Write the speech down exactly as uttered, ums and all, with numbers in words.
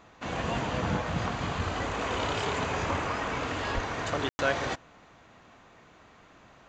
twenty seconds.